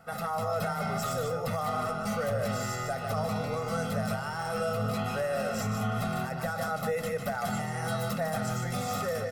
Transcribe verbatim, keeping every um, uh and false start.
How I was so hard pressed. I called the woman that I love best. I got my baby about half past three.